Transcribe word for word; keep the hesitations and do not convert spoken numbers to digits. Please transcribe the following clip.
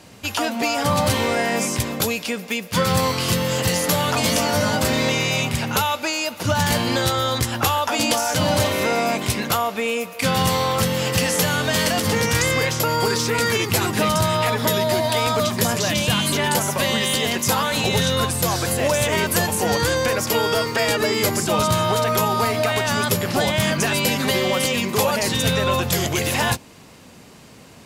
We could be homeless, we could be broke. As long as you love me, I'll be a platinum, I'll be a silver, and I'll be a gold. Cause I'm at a place what a shame could've got picked. Had a really good game, but you missed last shots. So you talk about greasy at the top, or what you could've saw, but said say it's all before. Phantom pulled up, barely open doors. Wish I go away, got what you was looking for. Now speak who they want, so you can go ahead and take that other dude with you.